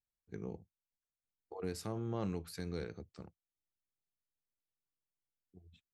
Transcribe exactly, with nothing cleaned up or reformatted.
けど、俺さんまんろくせんぐらいで買ったの。